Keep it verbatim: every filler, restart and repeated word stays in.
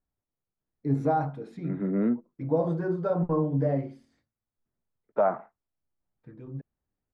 Exato, assim, Uhum. igual os dedos da mão, dez, Tá. entendeu?